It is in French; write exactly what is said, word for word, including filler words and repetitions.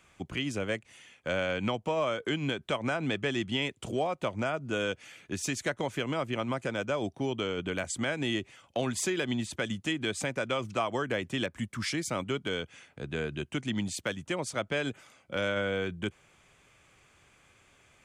aux prises avec euh, non pas une tornade, mais bel et bien trois tornades. Euh, c'est ce qu'a confirmé Environnement Canada au cours de, de la semaine. Et on le sait, la municipalité de Saint-Adolphe-d'Howard a été la plus touchée, sans doute, de, de, de toutes les municipalités. On se rappelle euh, de